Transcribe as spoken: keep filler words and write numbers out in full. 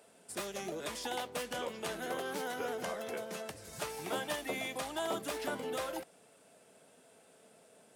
ساری و امشب بدم بهت من دیوونه و تو کم داری